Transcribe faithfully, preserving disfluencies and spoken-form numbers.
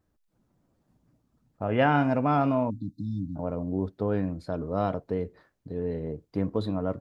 Fabián, hermano, ahora un gusto en saludarte. De tiempo sin hablar